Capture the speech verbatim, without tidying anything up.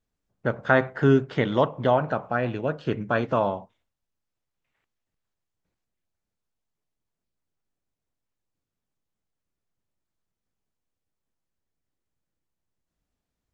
แบบใครคือเข็นรถย้อนกลับไปหรือว่าเข็นไปต่อ